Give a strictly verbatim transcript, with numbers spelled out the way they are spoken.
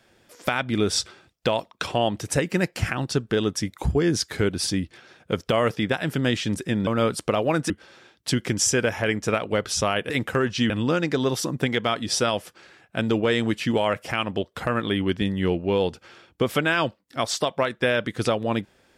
fabulous dot com to take an accountability quiz courtesy of Dorothy. That information's in the notes, but I wanted to, to consider heading to that website, encourage you and learning a little something about yourself and the way in which you are accountable currently within your world. But for now, I'll stop right there because I want to